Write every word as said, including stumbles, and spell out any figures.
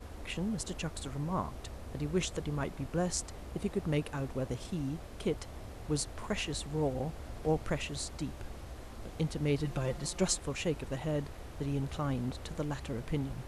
Mister Chuckster remarked that he wished that he might be blessed if he could make out whether he, Kit, was precious raw or precious deep, but intimated by a distrustful shake of the head that he inclined to the latter opinion.